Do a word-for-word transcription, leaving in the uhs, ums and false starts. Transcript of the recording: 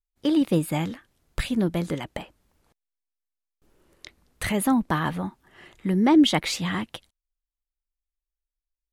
Elie Wiesel, prix Nobel de la paix. Treize ans auparavant, le même Jacques Chirac